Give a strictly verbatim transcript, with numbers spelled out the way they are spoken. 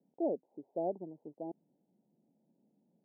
"Good," she said when this was done.